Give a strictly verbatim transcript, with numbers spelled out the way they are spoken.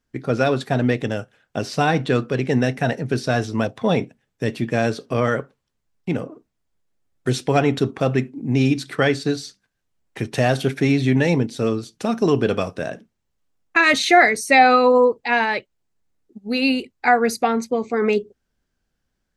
because I was kind of making a, a side joke, but again, that kind of emphasizes my point that you guys are, you know, responding to public needs, crisis, catastrophes, you name it. So talk a little bit about that. Uh, sure. So uh, we are responsible for making